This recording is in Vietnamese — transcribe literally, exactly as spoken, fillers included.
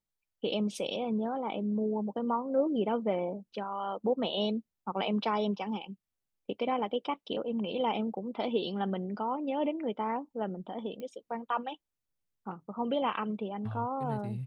thì em sẽ nhớ là em mua một cái món nước gì đó về cho bố mẹ em hoặc là em trai em chẳng hạn. Thì cái đó là cái cách kiểu em nghĩ là em cũng thể hiện là mình có nhớ đến người ta và mình thể hiện cái sự quan tâm ấy. Ờ, còn không biết là anh thì anh Ờ, có cái này thì